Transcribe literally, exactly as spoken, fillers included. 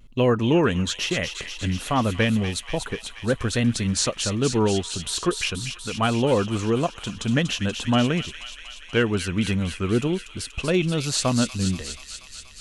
Lord Loring's cheque in Father Benwell's pocket, representing such a liberal subscription that my lord was reluctant to mention it to my lady. There was the reading of the riddle, as plain as the sun at noonday.